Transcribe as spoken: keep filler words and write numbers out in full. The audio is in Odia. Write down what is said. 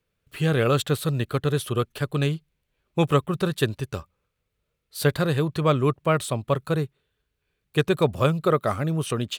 ସୋଫିଆ ରେଳ ଷ୍ଟେସନ ନିକଟରେ ସୁରକ୍ଷାକୁ ନେଇ ମୁଁ ପ୍ରକୃତରେ ଚିନ୍ତିତ। ସେଠାରେ ହେଉଥିବା ଲୁଟ୍‌ପାଟ୍ ସମ୍ପର୍କରେ କେତେକ ଭୟଙ୍କର କାହାଣୀ ମୁଁ ଶୁଣିଛି।